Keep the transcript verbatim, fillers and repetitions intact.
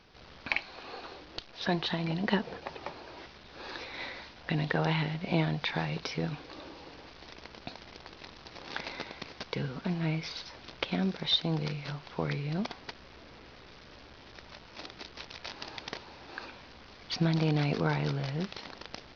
Sunshine in a cup. I'm going to go ahead and try to do a nice cam brushing video for you. It's Monday night where I live,